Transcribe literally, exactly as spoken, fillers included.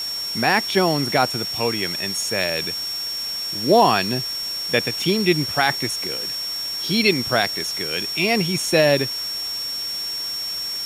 Mac Jones got to the podium and said, one, that the team didn't practice good. He didn't practice good. And he said